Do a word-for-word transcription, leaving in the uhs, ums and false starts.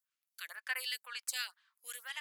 கடற்கரையில குளிச்சா ஒருவேளை